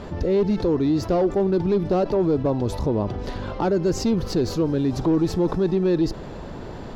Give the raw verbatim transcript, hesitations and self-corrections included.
ტერიტორიის დაუყოვნებლივ დატოვება მოსთხოვა. არადა სივრცეს, რომელიც გორის მოქმედი მერის